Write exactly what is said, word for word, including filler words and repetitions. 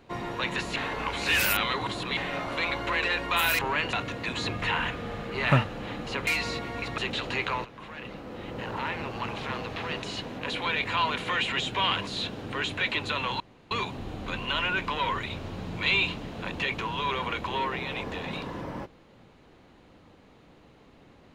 Like the no sinner, I'm a me. Fingerprint head body. Friends about to do some time. Yeah. Huh. So these these six will take all the credit. And I'm the one who found the prints. That's why they call it first response. First pickings on the loot, but none of the glory. Me, I take the loot over the glory any day.